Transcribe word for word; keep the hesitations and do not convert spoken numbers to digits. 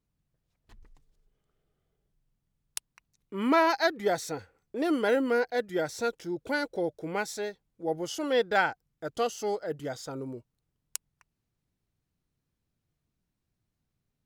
Mmaa aduasa ne mmarima aduasa tuu kwan kɔɔ Kumasi wɔ Bosome da a ɛtɔ so aduasa no mu.